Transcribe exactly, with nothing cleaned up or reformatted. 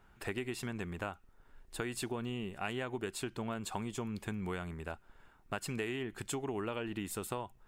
댁에 계시면 됩니다. 저희 직원이 아이하고 며칠 동안 정이 좀 든 모양입니다. 마침 내일 그쪽으로 올라갈 일이 있어서